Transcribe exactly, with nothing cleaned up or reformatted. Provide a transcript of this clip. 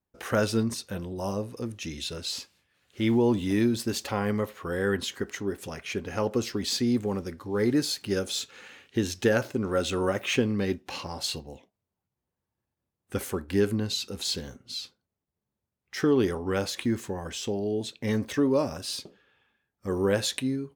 presence and love of Jesus, He will use this time of prayer and scripture reflection to help us receive one of the greatest gifts His death and resurrection made possible: the forgiveness of sins. Truly a rescue for our souls, and through us, a rescue